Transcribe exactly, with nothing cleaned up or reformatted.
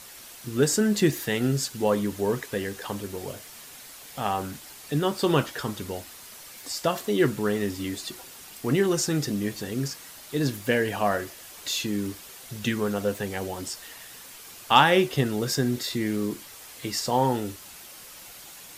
listen to things while you work that you're comfortable with. Um, and not so much comfortable. Stuff that your brain is used to. When you're listening to new things, it is very hard to do another thing at once. I can listen to a song